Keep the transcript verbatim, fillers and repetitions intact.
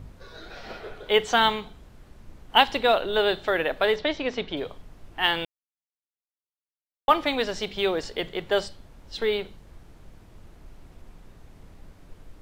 It's um, I have to go a little bit further there, but it's basically a C P U. And one thing with a C P U is it, it does three